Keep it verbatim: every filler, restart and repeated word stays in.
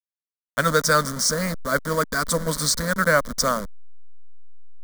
I know that sounds insane, but I feel like that's almost the standard half the time.